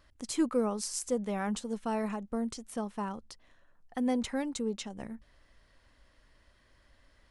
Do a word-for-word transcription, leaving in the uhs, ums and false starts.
The two girls stood there until the fire had burnt itself out, and then turned to each other.